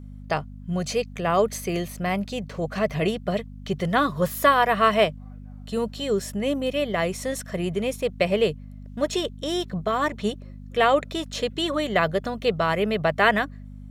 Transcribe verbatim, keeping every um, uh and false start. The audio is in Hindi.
त मुझे क्लाउड सेल्समैन की धोखाधड़ी पर कितना गुस्सा आ रहा है, क्योंकि उसने मेरे लाइसेंस खरीदने से पहले मुझे एक बार भी क्लाउड की छिपी हुई लागतों के बारे में बताना